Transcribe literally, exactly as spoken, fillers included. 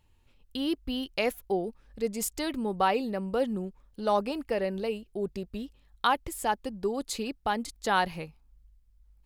ਈ P F O registered mobile number ਨੂੰ login ਕਰਨ ਲਈ ਓ ਟੀ ਪੀ ਅੱਠ ਸੱਤ ਦੋ ਛੇ ਪੰਜ ਚਾਰ ਹੈ।